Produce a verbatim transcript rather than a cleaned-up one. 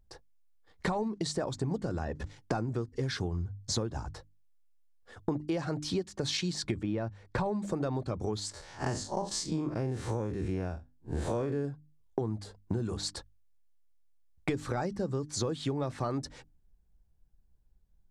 Kaum ist er aus dem Mutterleib, dann wird er schon Soldat. Und er hantiert das Schießgewehr kaum von der Mutterbrust, als ob's ihm eine Freude wär, eine Freude und eine Lust. Gefreiter wird solch junger Fant,